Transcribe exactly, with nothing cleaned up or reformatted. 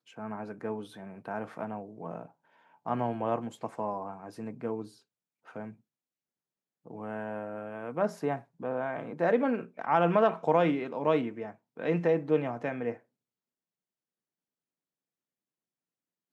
عشان أنا عايز أتجوّز، يعني أنت عارف أنا و أنا وميار مصطفى عايزين نتجوّز، فاهم؟ وبس يعني ب يعني تقريبًا على المدى القري القريب يعني، أنت إيه الدنيا وهتعمل إيه؟